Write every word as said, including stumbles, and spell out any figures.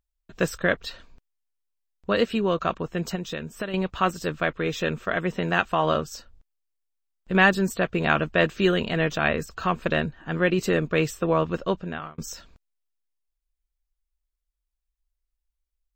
The script. What if you woke up with intention, setting a positive vibration for everything that follows? Imagine stepping out of bed feeling energized, confident, and ready to embrace the world with open arms.